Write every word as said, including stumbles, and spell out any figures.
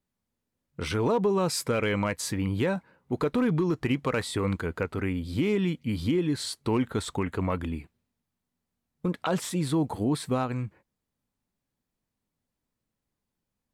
Жила-была старая мать-свинья, у которой было три поросенка, которые ели и ели столько, сколько могли. Und als sie so groß waren,